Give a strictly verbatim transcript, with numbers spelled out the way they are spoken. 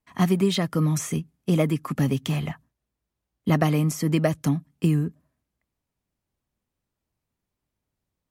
avait déjà commencé et la découpe avec elle. La baleine se débattant et eux,